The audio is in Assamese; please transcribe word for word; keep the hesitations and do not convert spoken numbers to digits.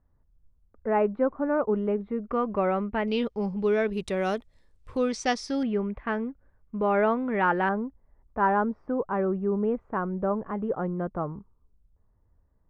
ৰাজ্যখনৰ উল্লেখযোগ্য গৰম পানীৰ উঁহবোৰৰ ভিতৰত ফুৰচাচু য়ুমথাং, বৰং ৰালাং, তাৰাম চু আৰু য়ুমে ছামডং আদি অন্যতম।